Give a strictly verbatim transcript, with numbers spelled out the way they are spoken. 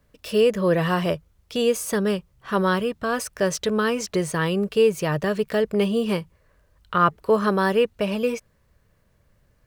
खेद हो रहा है कि इस समय हमारे पास कस्टमाइज़्ड डिज़ाइन के ज़्यादा विकल्प नहीं हैं। आपको हमारे पहले